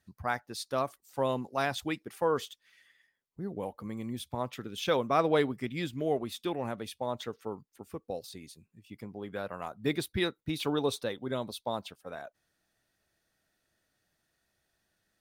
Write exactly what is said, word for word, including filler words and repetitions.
practice stuff from last week. But first, we're welcoming a new sponsor to the show. And by the way, we could use more. We still don't have a sponsor for, for football season, if you can believe that or not. Biggest piece of real estate. We don't have a sponsor for that.